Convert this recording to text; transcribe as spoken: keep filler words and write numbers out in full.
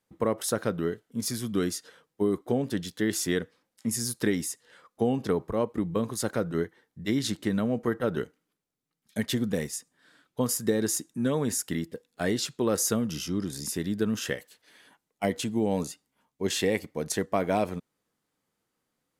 o próprio sacador. Inciso dois, por conta de terceiro. Inciso três, contra o próprio banco sacador, desde que não o portador. Artigo dez. Considera-se não escrita a estipulação de juros inserida no cheque. Artigo onze. O cheque pode ser pagável